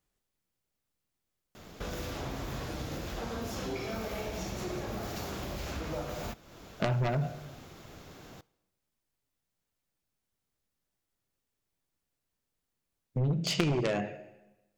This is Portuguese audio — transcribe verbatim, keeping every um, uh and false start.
Aham. Mentira.